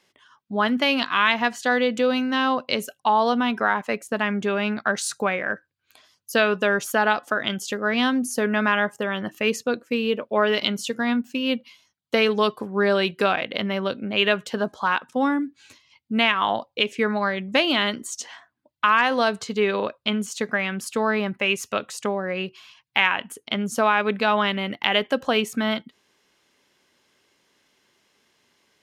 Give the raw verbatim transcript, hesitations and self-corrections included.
One thing I have started doing, though, is all of my graphics that I'm doing are square. So they're set up for Instagram. So no matter if they're in the Facebook feed or the Instagram feed, they look really good and they look native to the platform. Now, if you're more advanced, I love to do Instagram story and Facebook story ads. And so I would go in and edit the placement,